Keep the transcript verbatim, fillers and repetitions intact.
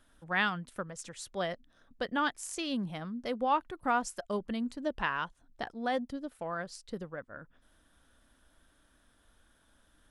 around for Mister Split, but not seeing him, they walked across the opening to the path that led through the forest to the river.